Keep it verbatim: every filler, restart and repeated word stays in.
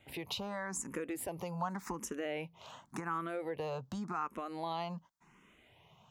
off your chairs and go do something wonderful today. Get on over to Bebop Online.